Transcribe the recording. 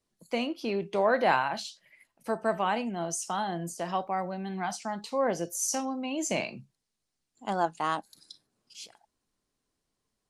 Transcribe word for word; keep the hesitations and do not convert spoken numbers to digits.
thank you, DoorDash, for providing those funds to help our women restaurateurs. It's so amazing. I love that.